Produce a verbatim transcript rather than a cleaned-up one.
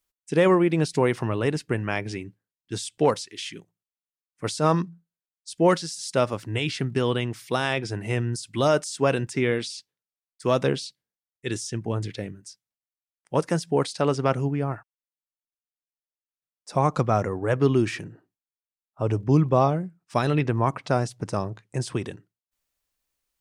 Today we're reading a story from our latest print magazine, the Sports issue. For some, sports is the stuff of nation-building, flags and hymns, blood, sweat and tears. To others, it is simple entertainment. What can sports tell us about who we are? Talk about a revolution. How the Bull Bar finally democratized petanque in Sweden.